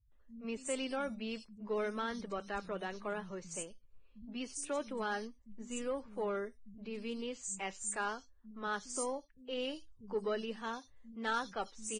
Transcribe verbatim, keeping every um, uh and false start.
মিচেলিনৰ বিব গৰমাণ্ড বঁটা প্ৰদান কৰা হৈছে। বিষ্ট্ৰট ওৱান জিৰ' ফ'ৰ ডিভিনিছ এস্কা মাছো এ কুবলিহা না কাপচি